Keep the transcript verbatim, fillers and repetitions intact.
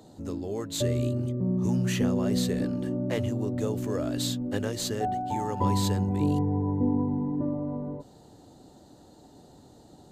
The Lord saying, Whom shall I send? And who will go for us? And I said, Here am I, send me.